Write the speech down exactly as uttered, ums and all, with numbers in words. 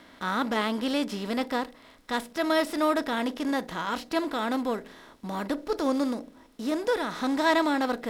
ആ ബാങ്കിലെ ജീവനക്കാർ കസ്റ്റമേഴ്സിനോട് കാണിക്കുന്ന ധാർഷ്ട്യം കാണുമ്പോൾ മടുപ്പ് തോന്നുന്നു. എന്തൊരു അഹങ്കാരമാണവർക്ക്!